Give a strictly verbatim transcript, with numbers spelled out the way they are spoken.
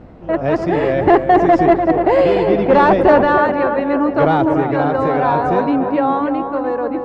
Eh sì, eh, sì, sì. Vieni, vieni, grazie a Dario, benvenuto. Grazie, grazie, allora, grazie. Olimpionico, vero di